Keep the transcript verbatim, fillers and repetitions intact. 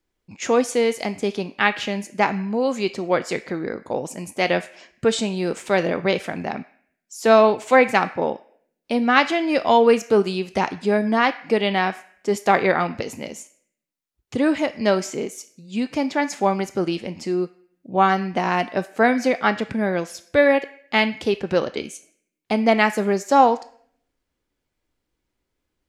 choices and taking actions that move you towards your career goals instead of pushing you further away from them. So, for example, imagine you always believe that you're not good enough to start your own business. Through hypnosis, you can transform this belief into one that affirms your entrepreneurial spirit and capabilities. And then as a result,